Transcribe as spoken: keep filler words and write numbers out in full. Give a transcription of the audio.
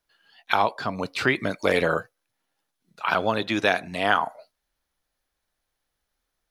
outcome with treatment later. I want to do that now.